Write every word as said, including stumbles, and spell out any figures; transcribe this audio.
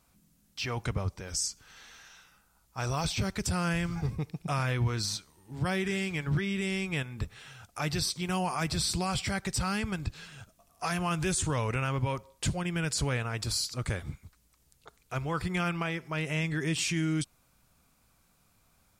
joke about this. I lost track of time. I was writing and reading, and I just, you know, I just lost track of time, and I'm on this road, and I'm about twenty minutes away, and I just, okay, I'm working on my, my anger issues.